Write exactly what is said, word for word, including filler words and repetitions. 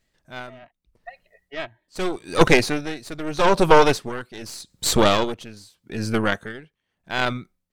Um, Thank you. Yeah. So okay, so the so the result of all this work is Swell, which is is the record. Um,